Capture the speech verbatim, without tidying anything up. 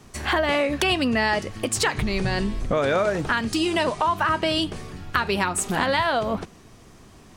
Hello, gaming nerd. It's Jack Newman. Oi, oi. And do you know of Abby? Abby Houseman. Hello.